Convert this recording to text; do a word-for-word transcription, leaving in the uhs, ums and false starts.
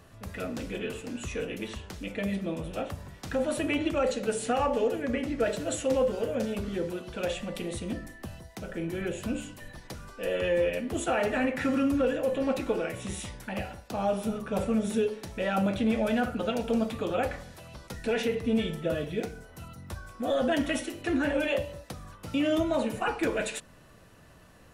Ekranda görüyorsunuz şöyle bir mekanizmamız var. Kafası belli bir açıda sağa doğru ve belli bir açıda sola doğru oynayabiliyor bu tıraş makinesinin. Bakın görüyorsunuz. Ee, bu sayede hani kıvrımları otomatik olarak siz hani ağzı, kafanızı veya makineyi oynatmadan otomatik olarak tıraş ettiğini iddia ediyor. Valla ben test ettim, hani öyle inanılmaz bir fark yok açıkçası.